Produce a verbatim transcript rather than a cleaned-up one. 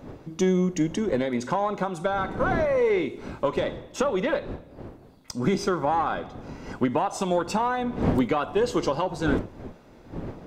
do, do, do, and that means Colin comes back. Hooray! Okay, so we did it. We survived. We bought some more time. We got this, which will help us in a